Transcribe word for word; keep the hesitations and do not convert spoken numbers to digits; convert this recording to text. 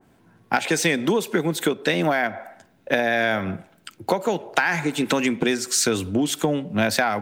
Acho que assim, duas perguntas que eu tenho é, é qual que é o target, então, de empresas que vocês buscam, né? Assim, ah,